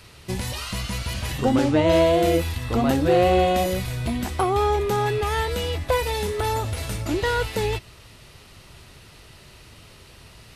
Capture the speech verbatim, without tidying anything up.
ごまいウェイごまいウェイ笑顔も涙でも踊って